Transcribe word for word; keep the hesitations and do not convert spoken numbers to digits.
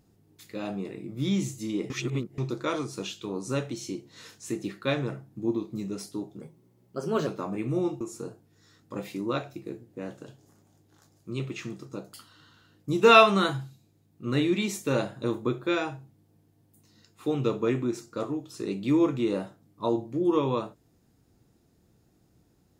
камеры везде. Почему-то кажется, что записи с этих камер будут недоступны. Возможно, что там ремонт, профилактика какая-то. Мне почему-то так. Недавно на юриста эф бэ ка Фонда борьбы с коррупцией Георгия Албурова